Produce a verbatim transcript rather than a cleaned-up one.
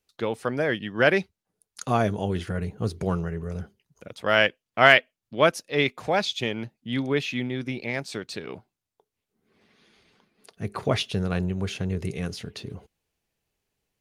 go from there. You ready? I am always ready. I was born ready, brother. That's right. All right. What's a question you wish you knew the answer to? A question that I knew, wish I knew the answer to.